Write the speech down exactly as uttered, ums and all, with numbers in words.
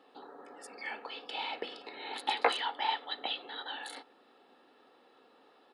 It's your girl Queen Gabby, and we are back with another